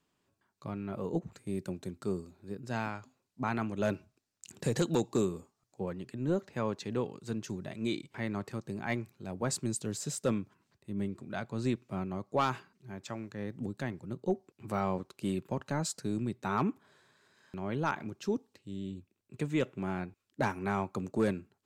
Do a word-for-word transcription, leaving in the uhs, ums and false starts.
Còn ở Úc thì tổng tuyển cử diễn ra ba năm một lần. Thể thức bầu cử của những cái nước theo chế độ dân chủ đại nghị, hay nói theo tiếng Anh là Westminster System, thì mình cũng đã có dịp nói qua trong cái bối cảnh của nước Úc vào kỳ podcast thứ mười tám. Nói lại một chút thì cái việc mà đảng nào cầm quyền